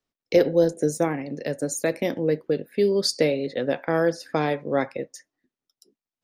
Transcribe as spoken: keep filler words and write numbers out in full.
It was designed as the second liquid fuel stage of the Ares five rocket.